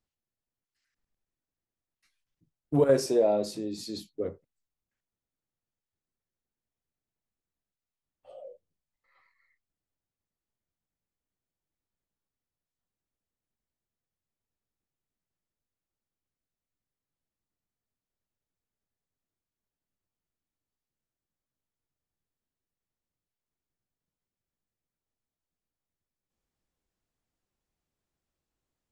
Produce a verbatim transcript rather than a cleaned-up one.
Ouais, c'est, euh, c'est, c'est- ouais.